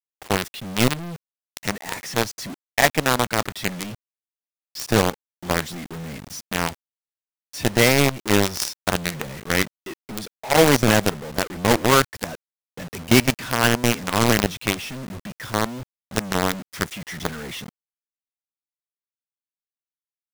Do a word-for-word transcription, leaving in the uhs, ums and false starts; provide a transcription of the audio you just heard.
point of community and access to economic opportunity still largely remains. Now, today is a new day, right? It, it was always inevitable that remote work, that, that the gig economy and online education would become the norm for future generations.